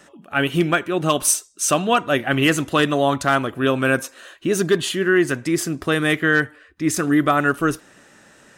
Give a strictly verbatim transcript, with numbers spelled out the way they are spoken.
I mean, he might be able to help somewhat. Like, I mean, he hasn't played in a long time, like real minutes. He is a good shooter. He's a decent playmaker, decent rebounder for his.